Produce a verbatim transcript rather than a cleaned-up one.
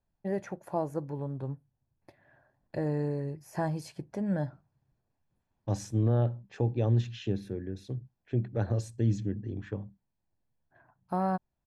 Evet, çok fazla bulundum. Ee, sen hiç gittin mi? Aslında çok yanlış kişiye söylüyorsun. Çünkü ben aslında İzmir'deyim şu an.